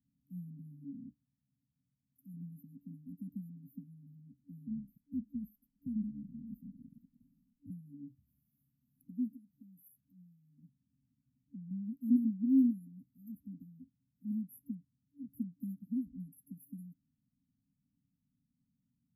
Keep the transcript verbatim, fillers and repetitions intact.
Um, and I was like, you know, I can tell my family, and it just came together with that. Um, we got this, um, and then women after that needs to, to get help, needs to say,